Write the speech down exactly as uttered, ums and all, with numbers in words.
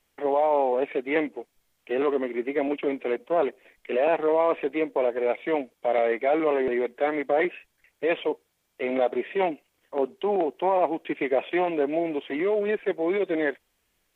robado ese tiempo, que es lo que me critican muchos intelectuales, que le haya robado ese tiempo a la creación para dedicarlo a la libertad de mi país, eso en la prisión obtuvo toda la justificación del mundo. Si yo hubiese podido tener